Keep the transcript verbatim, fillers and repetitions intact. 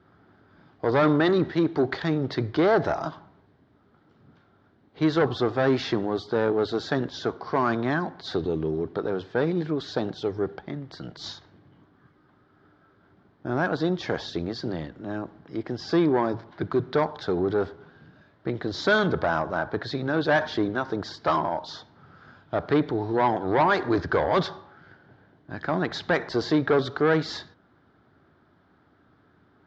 Although many people came together, his observation was there was a sense of crying out to the Lord, but there was very little sense of repentance. Now that was interesting, isn't it? Now you can see why the good doctor would have been concerned about that, because he knows actually nothing starts. Uh, people who aren't right with God, they can't expect to see God's grace